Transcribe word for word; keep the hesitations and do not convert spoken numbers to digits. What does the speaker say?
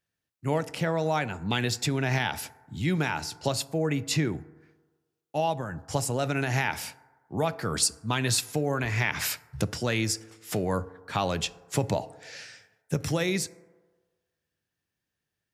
North Carolina, minus two and a half. UMass, plus forty-two. Auburn, plus eleven and a half. Rutgers, minus four and a half. The plays for college football. The plays